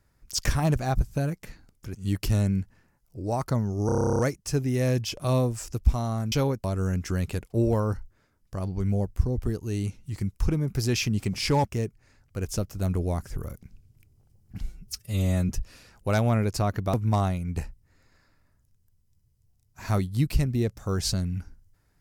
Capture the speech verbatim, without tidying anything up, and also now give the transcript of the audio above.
It's kind of apathetic, but you can walk them right to the edge of the pond, show it water and drink it, or probably more appropriately, you can put them in position, you can show it, but it's up to them to walk through it. And what I wanted to talk about, mind, how you can be a person